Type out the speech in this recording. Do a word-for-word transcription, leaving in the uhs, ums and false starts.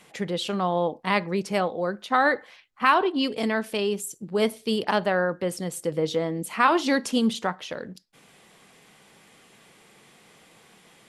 traditional ag retail org chart. How do you interface with the other business divisions? How's your team structured?